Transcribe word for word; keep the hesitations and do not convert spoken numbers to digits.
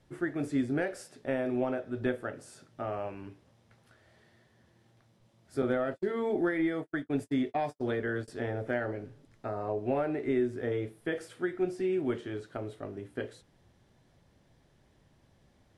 frequencies mixed and one at the difference. Um, so there are two radio frequency oscillators in a theremin. Uh, one is a fixed frequency, which is comes from the fixed